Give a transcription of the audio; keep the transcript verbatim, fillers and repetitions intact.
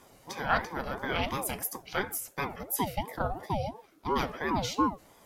trat Hollywood den sechsten Platz beim Pacific Grand Prix in japanischen